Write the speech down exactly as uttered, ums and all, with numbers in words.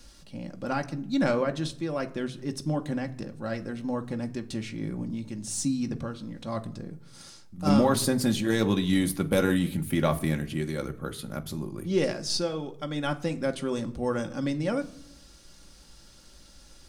can't. But I can, you know, I just feel like there's it's more connective, right? There's more connective tissue when you can see the person you're talking to. The um, more senses you're able to use, the better you can feed off the energy of the other person. Absolutely. Yeah. So, I mean, I think that's really important. I mean, the other